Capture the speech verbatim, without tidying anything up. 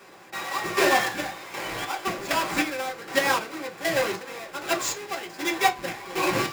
I'm John Cena and I were down, and we were boys. I'm, I'm straight. You didn't get that.